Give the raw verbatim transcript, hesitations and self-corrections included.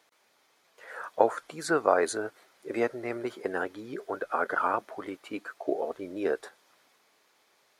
Auf diese Weise werden nämlich Energie- und Agrarpolitik koordiniert.